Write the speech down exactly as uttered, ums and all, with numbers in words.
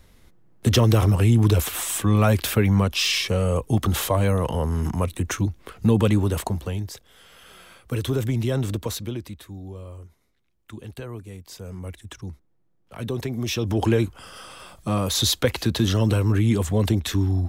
The gendarmerie would have liked very much uh, open fire on Marc Dutroux. Nobody would have complained. But it would have been the end of the possibility to uh, to interrogate uh, Marc Dutroux. I don't think Michel Bourlet uh, suspected the gendarmerie of wanting to